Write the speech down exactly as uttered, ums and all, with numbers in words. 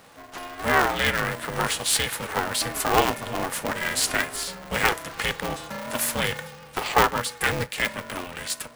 We are a leader in commercial seafood harvesting for all of the lower forty-eight states. We have the people, the fleet, the harbors, and the capabilities to